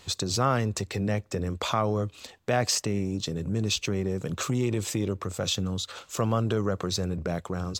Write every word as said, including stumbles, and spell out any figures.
It's designed to connect and empower backstage and administrative and creative theater professionals from underrepresented backgrounds